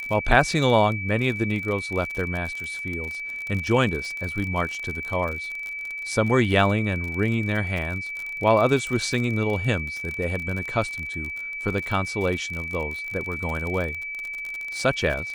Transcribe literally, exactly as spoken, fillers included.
While passing along, many of the Negroes left their masters' fields and joined us as we marched to the cars. Some were yelling and wringing their hands, while others were singing little hymns that they had been accustomed to for the consolation of those that were going away, such as,